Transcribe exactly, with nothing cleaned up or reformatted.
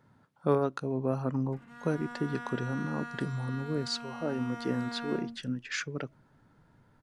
Aba bagabo bahanwa kuko hari itegeko rihana buri muntu wese wahaye mugenzi we ikintu gishobora